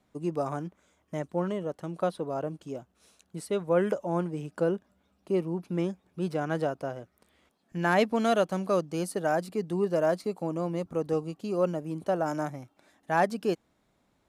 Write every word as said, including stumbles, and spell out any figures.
योगी वाहन नैपोल ने रथम का शुभारंभ किया, जिसे वर्ल्ड ऑन व्हीकल के रूप में भी जाना जाता है। नायपुना रथम का उद्देश्य राज्य के दूर दराज के कोनों में प्रौद्योगिकी और नवीनता लाना है। राज्य के